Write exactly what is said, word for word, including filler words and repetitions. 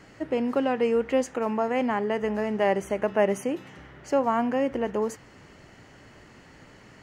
பெண்களோட யூட்ரஸ்க்கு ரொம்பவே நல்லதுங்க இந்த சிகப்பரிசி. ஸோ வாங்க இதில் தோசை